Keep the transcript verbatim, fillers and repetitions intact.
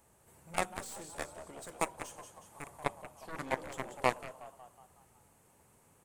näyttäisi siltä että kyllä se kakkosharppa suurimmalta osalta taitaa